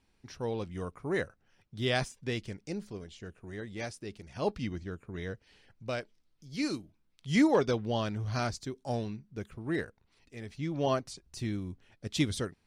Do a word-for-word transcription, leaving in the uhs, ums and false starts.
control of your career. Yes, they can influence your career. Yes, they can help you with your career, but you, you are the one who has to own the career. And if you want to achieve a certain